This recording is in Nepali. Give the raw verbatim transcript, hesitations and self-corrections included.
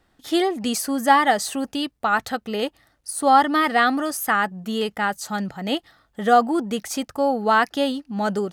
अखिल डिसुजा र श्रुति पाठकले स्वरमा राम्रो साथ दिएका छन् भने रघु दीक्षितको वाकेई मधुर